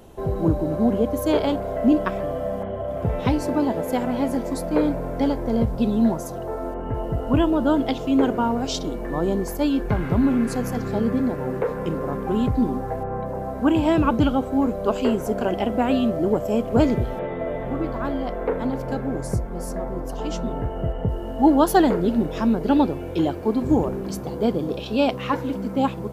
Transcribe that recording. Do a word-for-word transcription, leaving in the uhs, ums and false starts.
والجمهور يتساءل مين أحلى، حيث بلغ سعر هذا الفستان ثلاثة آلاف جنيه مصري. ورمضان ألفين وأربعة وعشرين مايان السيد تنضم لمسلسل خالد النبوي إمبراطورية مين. وريهام عبد الغفور تحيي ذكرى الأربعين لوفاة والدها وبتعلق أنا في كابوس بس ما بيتصحيش منه. ووصل النجم محمد رمضان إلى كوت ديفوار استعدادا لإحياء حفل افتتاح